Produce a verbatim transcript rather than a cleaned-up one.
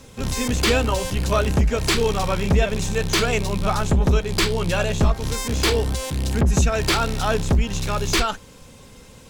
Reduziere mich gerne auf die Qualifikation, aber wegen der bin ich in der Train und beanspruche den Ton. Ja, der Status ist nicht hoch, fühlt sich halt an, als spiel ich gerade Schach.